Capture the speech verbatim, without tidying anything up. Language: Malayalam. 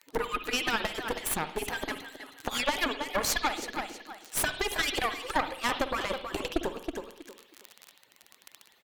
ബ്രോഡ്വേ നാടകത്തിലെ സംവിധാനം വളരെ മോശമായി. സംവിധായകനൊന്നും അറിയാത്ത പോലെ എനിക്ക് തോന്നി.